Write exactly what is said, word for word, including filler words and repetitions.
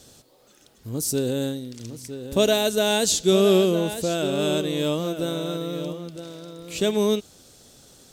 حسین پر از اشک و فریادم که